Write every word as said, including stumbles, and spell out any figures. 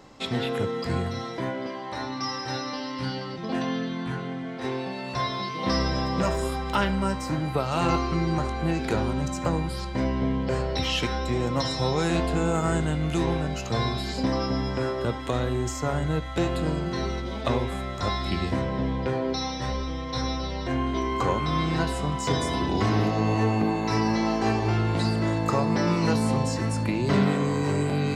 ich nicht kapieren. Noch einmal zu warten macht mir gar nichts aus. Ich schick dir noch heute einen Blumenstrauß. Dabei ist eine Bitte auf Papier. Komm, lass uns jetzt los. Komm, lass uns jetzt gehen.